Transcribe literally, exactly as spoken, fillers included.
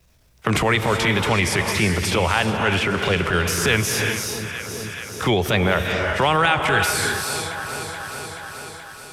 from twenty fourteen to twenty sixteen, but still hadn't registered a plate appearance since. Cool thing there. Toronto Raptors.